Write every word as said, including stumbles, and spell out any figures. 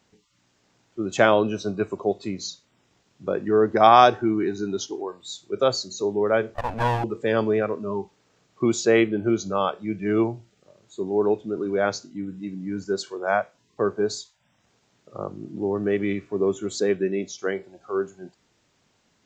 through the challenges and difficulties. But you're a God who is in the storms with us. And so, Lord, I, I don't know the family. I don't know who's saved and who's not. You do. Uh, so, Lord, ultimately we ask that you would even use this for that purpose. Um, Lord, maybe for those who are saved, they need strength and encouragement.